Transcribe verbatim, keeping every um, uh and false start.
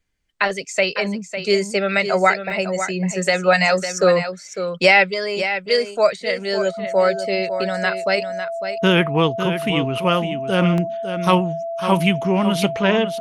as exciting, as exciting, do the same amount of work behind the scenes as everyone else. So, so yeah, really, yeah, really, really fortunate, and really looking forward to being on that flight. On that flight. Third World Cup for you as well. Um, how how have you grown as a player?